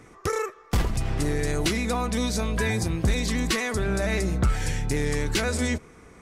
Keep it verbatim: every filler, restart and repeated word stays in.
Yeah, we gon' do some things, some things you can't relate. Yeah, cause we